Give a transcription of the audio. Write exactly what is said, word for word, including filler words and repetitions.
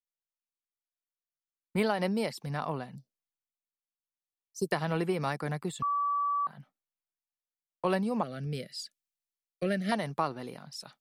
Millainen mies minä olen? Sitä hän oli viime aikoina kysynyt. Olen Jumalan mies. Olen hänen palvelijansa.